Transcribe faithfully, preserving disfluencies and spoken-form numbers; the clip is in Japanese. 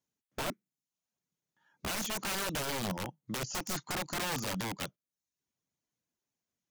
来週火曜土曜の別冊袋クローズはどうか。